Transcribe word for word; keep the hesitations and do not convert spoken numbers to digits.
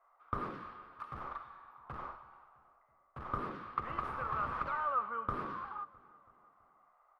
Mister Rastalo will...